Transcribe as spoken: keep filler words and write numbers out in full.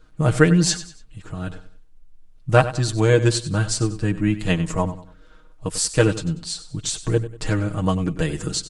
"My friends," he cried, "that is where this mass of debris came from, of skeletons which spread terror among the bathers.